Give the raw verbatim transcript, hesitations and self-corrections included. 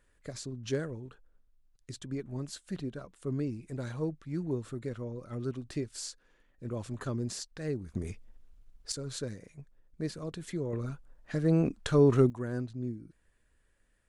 Castle Gerald is to be at once fitted up for me, and I hope you will forget all our little tiffs, and often come and stay with me." So saying, Miss Altifiorla, having told her grand news,